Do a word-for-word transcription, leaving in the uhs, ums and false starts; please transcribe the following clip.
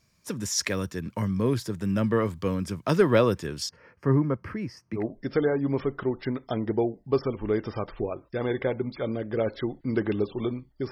of the skeleton or most of the number of bones of other relatives for whom a priest የተለያዩ መፈክሮችን አንግበው በሰልፉ ላይ ተሳትፈዋል። የአሜሪካ ድምጽ ያናገራቸው እንደገለጹልን